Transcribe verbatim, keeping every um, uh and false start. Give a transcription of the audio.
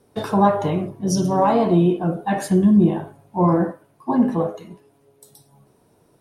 Collecting is a variety of exonumia, or coin collecting.